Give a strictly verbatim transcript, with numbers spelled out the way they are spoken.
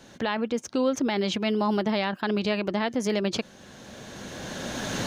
private schools management Mohammad हयात Khan media के बताया जिले में